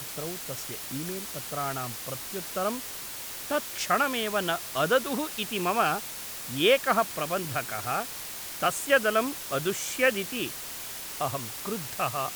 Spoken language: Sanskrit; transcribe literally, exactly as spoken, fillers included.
रात्रौ तस्य ईमेल् पत्राणां प्रत्युत्तरं तत्क्षणमेव न अददुः इति मम एकः प्रबन्धकः तस्य दलम् अदुष्यदिति अहं क्रुद्धः